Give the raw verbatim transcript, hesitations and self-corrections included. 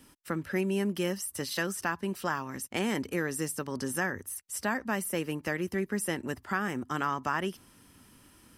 From premium gifts to show-stopping flowers and irresistible desserts, start by saving thirty-three percent with Prime on all body